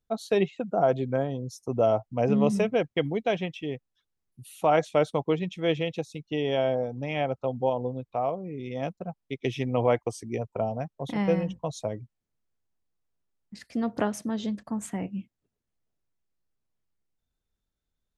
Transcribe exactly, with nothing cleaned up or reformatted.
a seriedade, né, em estudar. Mas você Uhum. vê, porque muita gente faz faz concurso, a gente vê gente, assim, que, eh, nem era tão bom aluno e tal, e entra. Por que que a gente não vai conseguir entrar, né? Com certeza a É, gente consegue. acho que no próximo a gente consegue.